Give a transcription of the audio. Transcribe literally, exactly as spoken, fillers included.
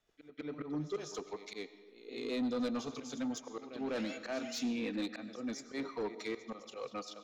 Le pregunto esto porque en donde nosotros tenemos cobertura en el Carchi, en el Cantón Espejo, que es nuestro, nuestra